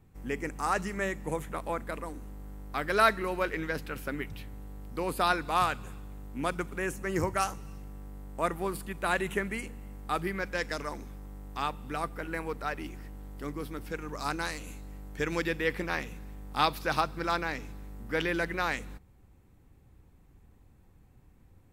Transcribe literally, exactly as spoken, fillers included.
लेकिन आज ही मैं एक घोषणा और कर रहा हूं, अगला ग्लोबल इन्वेस्टर समिट दो साल बाद मध्य प्रदेश में ही होगा और वो उसकी तारीखें भी अभी मैं तय कर रहा हूं। आप ब्लॉक कर लें वो तारीख, क्योंकि उसमें फिर आना है, फिर मुझे देखना है, आपसे हाथ मिलाना है, गले लगना है।